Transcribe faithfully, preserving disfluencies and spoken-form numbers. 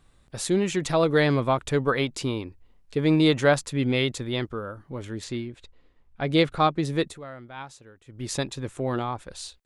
As soon as your telegram of October eighteenth, giving the address to be made to the Emperor, was received, I gave copies of it to our ambassador to be sent to the Foreign Office.